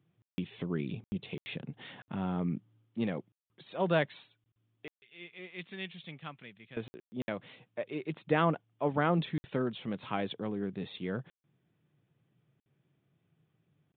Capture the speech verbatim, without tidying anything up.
three mutation. Um, you know, Celldex, it, it, it's an interesting company because, you know, it, it's down around two-thirds from its highs earlier this year.